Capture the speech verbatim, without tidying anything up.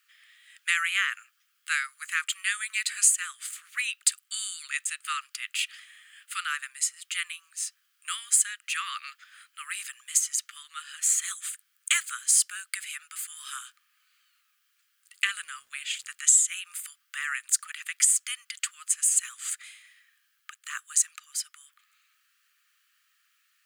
Marianne, though without knowing it herself, reaped all its advantage, for neither Missus Jennings, nor Sir John, nor even Missus Palmer herself ever spoke of him before her. Eleanor wished that the same forbearance could have extended towards herself, but that was impossible.